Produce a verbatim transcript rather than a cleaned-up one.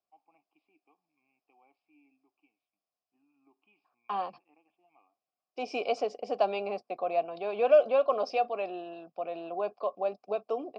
vamos a poner exquisito, te voy a decir Lookism. Lookism, ah. ¿era que se llamaba? Sí, sí, ese, ese también es este coreano. Yo, yo, lo, yo lo conocía por el, por el web, web, webtoon,